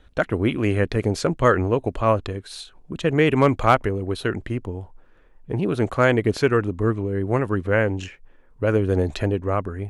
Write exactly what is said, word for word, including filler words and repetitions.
Doctor Wheatley had taken some part in local politics, which had made him unpopular with certain people, and he was inclined to consider the burglary one of revenge rather than intended robbery.